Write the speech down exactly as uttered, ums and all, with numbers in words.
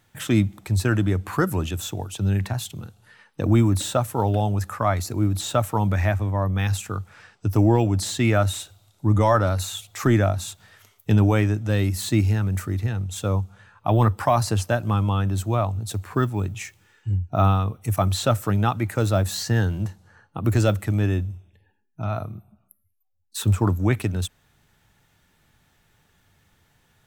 actually considered to be a privilege of sorts in the New Testament, that we would suffer along with Christ, that we would suffer on behalf of our Master, that the world would see us, regard us, treat us in the way that they see Him and treat Him. So I want to process that in my mind as well. It's a privilege mm. uh, if I'm suffering, not because I've sinned, not because I've committed um, some sort of wickedness,